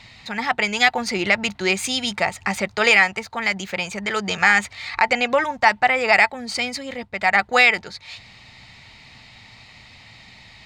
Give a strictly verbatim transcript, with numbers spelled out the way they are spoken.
Las personas aprenden a conseguir las virtudes cívicas, a ser tolerantes con las diferencias de los demás, a tener voluntad para llegar a consensos y respetar acuerdos.